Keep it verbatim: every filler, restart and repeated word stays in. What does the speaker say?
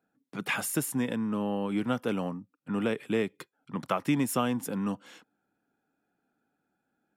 بتحسسني إنه you're not alone، إنه ليك إنه بتعطيني signs إنه